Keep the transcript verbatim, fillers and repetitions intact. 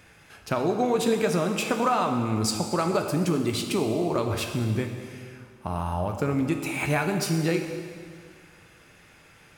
자, 오공오칠님께서는 최불암, 석굴암 같은 존재시죠 라고 하셨는데, 아, 어떤 의미인지 대략은 짐작이